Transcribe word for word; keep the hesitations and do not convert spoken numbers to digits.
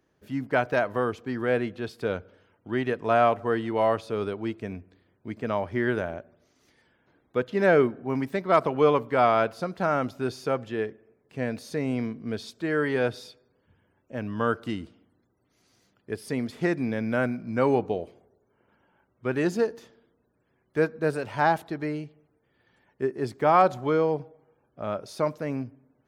If you've got that verse, be ready just to read it loud where you are so that we can we can all hear that. But you know, when we think about the will of God, sometimes this subject can seem mysterious and murky. It seems hidden and unknowable. But is it? Does it have to be? Is God's will uh, something